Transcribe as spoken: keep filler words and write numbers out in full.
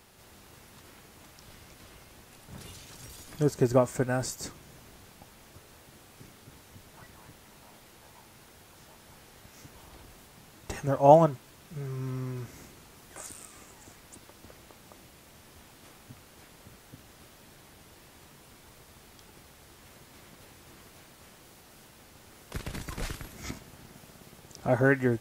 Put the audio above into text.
This kid's got finessed. Damn, they're all in... Mm. I heard your